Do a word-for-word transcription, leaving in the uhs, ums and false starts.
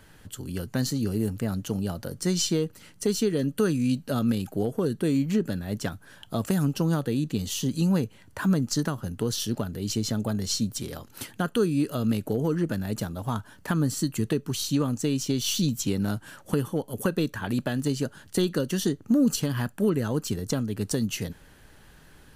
主义，但是有一点非常重要的，这些这些人对于呃美国或者对于日本来讲，呃非常重要的一点是因为他们知道很多使馆的一些相关的细节哦。那对于呃美国或日本来讲的话，他们是绝对不希望这一些细节呢会后会被塔利班这些这个就是目前还不了解的这样的一个政权